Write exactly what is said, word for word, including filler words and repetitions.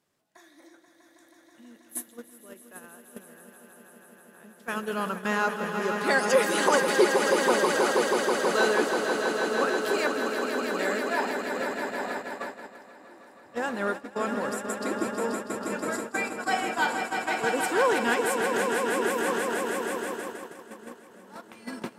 It looks like that. I found it on a map, and we apparently are the only people who know. Although there's one camp in there. Yeah, and there were people on horses. Two people. Two people. But it's really nice.